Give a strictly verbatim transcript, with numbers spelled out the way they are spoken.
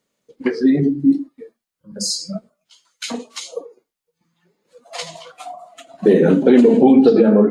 Bene, al primo punto diamo